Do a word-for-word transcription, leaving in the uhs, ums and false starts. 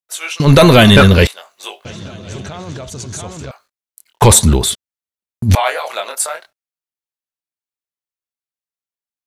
zwischen und dann rein in ja. den Rechner. So. Für Canon gab es das in Software. Kostenlos. War ja auch lange Zeit.